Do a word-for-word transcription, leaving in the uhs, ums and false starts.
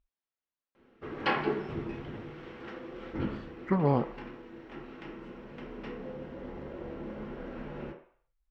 Je vois.